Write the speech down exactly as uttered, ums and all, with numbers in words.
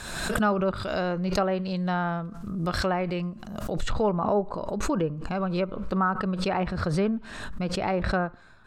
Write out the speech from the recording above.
nodig. Uh, niet alleen in uh, begeleiding op school, maar ook opvoeding. Hè? Want je hebt te maken met je eigen gezin, met je eigen